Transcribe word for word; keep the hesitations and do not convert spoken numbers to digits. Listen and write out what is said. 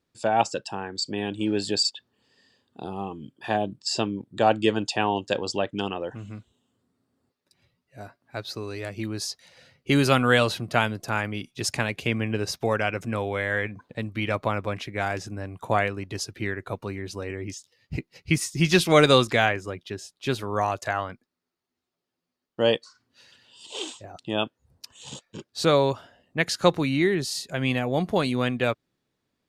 fast at times. Man, he was just um, had some God-given talent that was like none other. Mm-hmm. Yeah, absolutely. Yeah, he was he was on rails from time to time. He just kind of came into the sport out of nowhere and, and beat up on a bunch of guys, and then quietly disappeared a couple of years later. He's he, he's he's just one of those guys, like just just raw talent. Right. Yeah. Yeah. So next couple of years, I mean, at one point you end up